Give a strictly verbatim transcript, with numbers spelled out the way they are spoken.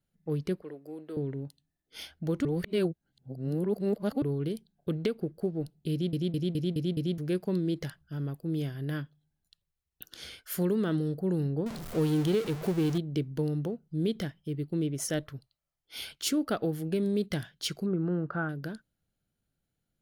oyite ku luguudo olwo. Bw'otuulole odde ku kkubo eridugeko mita amakumi ana. Fuluma mu nkulungo oyingire ekkubo eridda ebbombo mita ebikumi bisatu. Kyuka ovuge mita kikumi mu nkaaga